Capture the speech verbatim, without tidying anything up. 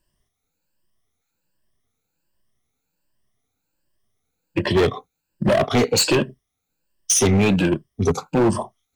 C'est clair. Mais après, est-ce que c'est mieux de d'être pauvre